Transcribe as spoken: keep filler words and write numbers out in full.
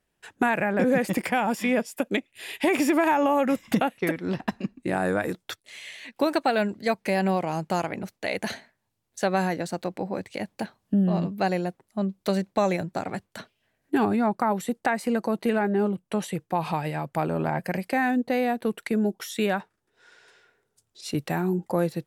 määräillä yhdestäkään asiasta, niin eikö se vähän lohduttaa? Kyllä. Ja hyvä juttu. Kuinka paljon Jokke ja Noora on tarvinnut teitä? Sä vähän jo Satu puhuitkin, että mm. on välillä on tosi paljon tarvetta. No joo, kausittaisilla kun on tilanne ollut tosi paha ja paljon lääkärikäyntejä, tutkimuksia. Sitä on koitettu